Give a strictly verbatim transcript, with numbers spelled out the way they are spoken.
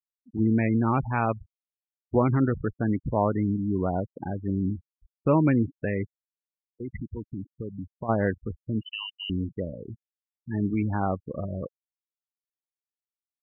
we may not have one hundred percent equality in the U S, as in so many states, gay people can still be fired for simply being gay. And we have uh,